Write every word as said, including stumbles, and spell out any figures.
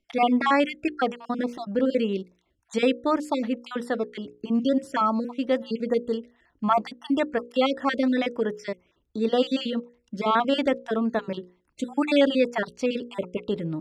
രണ്ടായിരത്തി പതിമൂന്ന് ഫെബ്രുവരിയിൽ ജയ്പൂർ സാഹിത്യോത്സവത്തിൽ ഇന്ത്യൻ സാമൂഹിക ജീവിതത്തിൽ മതത്തിന്റെ പ്രത്യാഘാതങ്ങളെക്കുറിച്ച് ഇലയിയും ജാവേദ് അക്തറും തമ്മിൽ ചൂടേറിയ ചർച്ചയിൽ ഏർപ്പെട്ടിരുന്നു.